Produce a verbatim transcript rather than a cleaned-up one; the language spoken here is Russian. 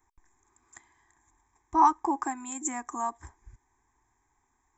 пако камеди клаб